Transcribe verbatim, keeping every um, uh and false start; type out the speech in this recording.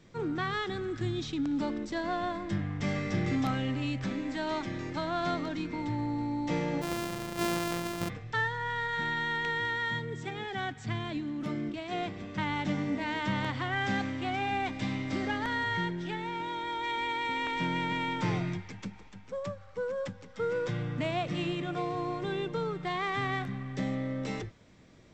많은 근심 걱정 멀리 던져버리고 언제나 자유롭게 아름답게 그렇게 우후후 내일은 오늘보다